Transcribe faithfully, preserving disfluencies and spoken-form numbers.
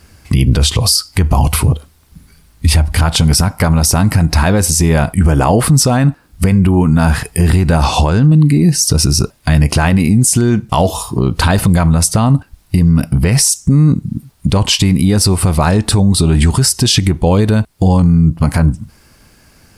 neben das Schloss gebaut wurde. Ich habe gerade schon gesagt, Gamla stan kann teilweise sehr überlaufen sein. Wenn du nach Riddarholmen gehst, das ist eine kleine Insel, auch Teil von Gamla stan, im Westen, dort stehen eher so Verwaltungs- oder juristische Gebäude und man kann